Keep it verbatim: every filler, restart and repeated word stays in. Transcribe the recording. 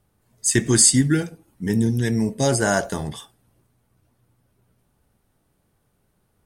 C'est possible, mais nous n'aimons pas à attendre.